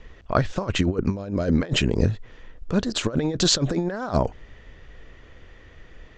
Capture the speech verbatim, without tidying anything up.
I thought you wouldn't mind my mentioning it, but it's running into something now."